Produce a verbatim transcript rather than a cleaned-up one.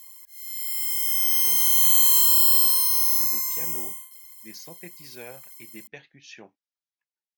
Les instruments utilisés sont des pianos, des synthétiseurs et des percussions.